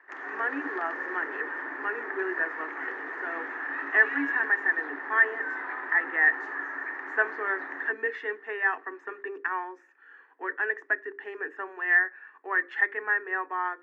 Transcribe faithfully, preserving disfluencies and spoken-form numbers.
Money loves money. Money really does love money. So every time I sign a new client, I get some sort of commission payout from something else, or an unexpected payment somewhere, or a check in my mailbox.